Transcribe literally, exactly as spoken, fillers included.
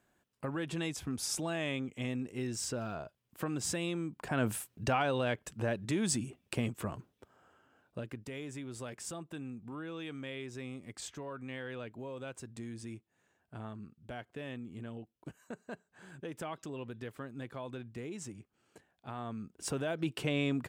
originates from slang and is uh, from the same kind of dialect that doozy came from. Like a daisy was like something really amazing, extraordinary, like, whoa, that's a doozy. Um, back then, you know, they talked a little bit different and they called it a daisy. Um, so that became